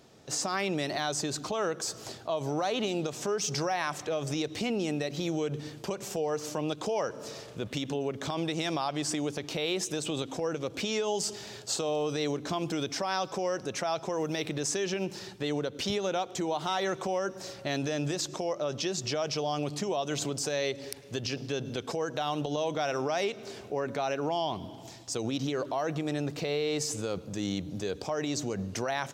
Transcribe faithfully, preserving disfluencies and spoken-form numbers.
assignment as his clerks of writing the first draft of the opinion that he would put forth from the court. The people would come to him, obviously, with a case. This was a court of appeals, so they would come through the trial court. The trial court would make a decision. They would appeal it up to a higher court, and then this court, uh, just judge, along with two others, would say the, the, the court down below got it right or it got it wrong. So we'd hear argument in the case. The, the, the parties would draft